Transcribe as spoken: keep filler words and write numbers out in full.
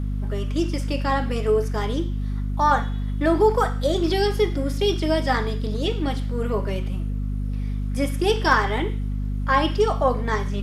हो गई थी, जिसके कारण बेरोजगारी और लोगों को एक जगह से दूसरी जगह जाने के लिए मजबूर हो गए थे, जिसके कारण आईटी ऑर्गेनाइजेशन